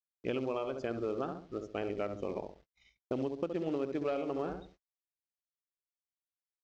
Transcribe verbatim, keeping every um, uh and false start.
எலும்புகளால் சேர்ந்தது தான் இந்த ஸ்பைனல் கார்டுன்னு சொல்கிறோம். இந்த முப்பத்தி மூணு வெர்டிபிரால நம்ம